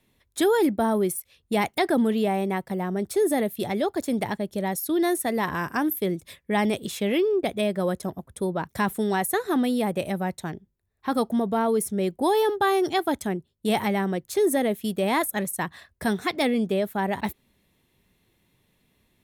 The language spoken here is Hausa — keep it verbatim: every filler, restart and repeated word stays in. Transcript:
Joel Bowers ya ɗaga murya yana kalaman cin zarafi a lokacin da aka kira sunan Salah a Anfield ranar ishirin da ɗaya ga watan Oktoba kafin wasan hamayya da Everton. Haka kuma Bowers mai goyon bayan Everton ya yi alamar cin zarafi da yatsarsa kan haɗarin da ya faru a